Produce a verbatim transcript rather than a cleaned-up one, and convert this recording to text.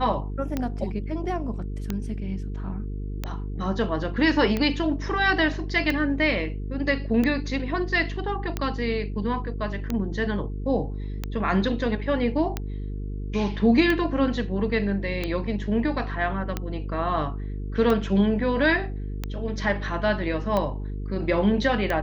어. 그런 생각 어, 되게 팽배한 것 같아, 전 세계에서 다. 마- 맞아, 맞아. 그래서 이게 좀 풀어야 될 숙제긴 한데, 근데 공교육 지금 현재 초등학교까지, 고등학교까지 큰 문제는 없고, 좀 안정적인 편이고, 뭐 독일도 그런지 모르겠는데, 여긴 종교가 다양하다 보니까, 그런 종교를 조금 잘 받아들여서, 그 명절이라